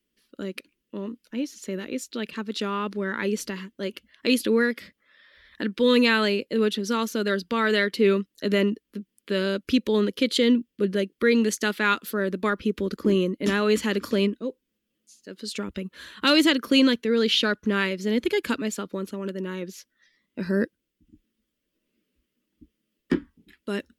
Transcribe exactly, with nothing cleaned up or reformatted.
like, well, I used to say that. I used to, like, have a job where I used to, ha- like, I used to work at a bowling alley, which was also, there was a bar there, too. And then the, the people in the kitchen would, like, bring the stuff out for the bar people to clean. And I always had to clean, oh, stuff was dropping. I always had to clean, like, the really sharp knives. And I think I cut myself once on one of the knives. It hurt. But